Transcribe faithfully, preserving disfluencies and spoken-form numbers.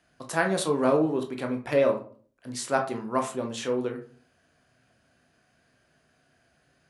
Tanya saw Raoul was becoming pale, and he slapped him roughly on the shoulder.